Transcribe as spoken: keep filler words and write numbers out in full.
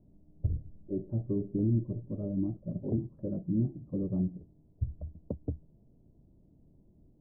Esta solución incorpora además carbono, gelatina y colorantes.